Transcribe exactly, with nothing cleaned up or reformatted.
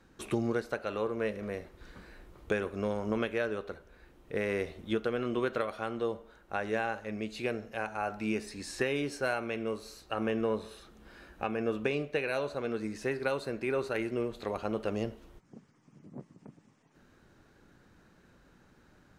Acostumbro a esta calor, me, me, pero no, no me queda de otra. Eh, yo también anduve trabajando allá en Michigan a, a dieciséis, a menos, a menos, a menos veinte grados, a menos dieciséis grados centígrados. Ahí estuvimos trabajando también.